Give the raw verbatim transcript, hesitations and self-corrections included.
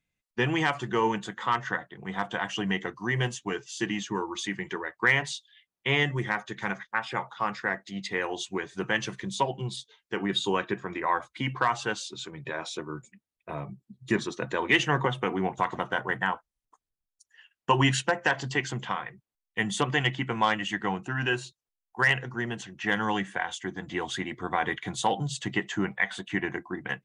Then we have to go into contracting. We have to actually make agreements with cities who are receiving direct grants, and we have to kind of hash out contract details with the bench of consultants that we have selected from the R F P process, assuming D A S ever um, gives us that delegation request, but we won't talk about that right now. But we expect that to take some time. And something to keep in mind as you're going through this, grant agreements are generally faster than D L C D provided consultants to get to an executed agreement.